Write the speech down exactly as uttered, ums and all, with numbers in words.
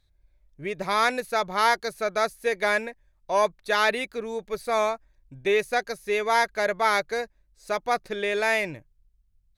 विधानसभाक सदस्यगण औपचारिक रूपसँ देशक सेवा करबाक शपथ लेलनि।